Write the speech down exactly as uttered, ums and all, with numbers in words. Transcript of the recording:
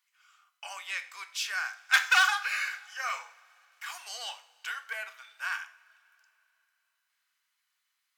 Oh yeah, good chat. Yo, come on, do better than that.